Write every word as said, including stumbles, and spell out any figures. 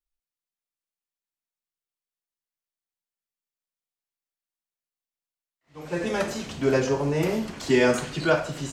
Donc la thématique de la journée, qui est un tout petit peu artificielle,